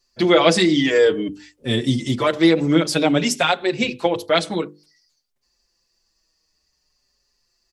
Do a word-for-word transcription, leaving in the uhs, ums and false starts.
Du er også i, øh, i, i godt V M-humør, så lad mig lige starte med et helt kort spørgsmål.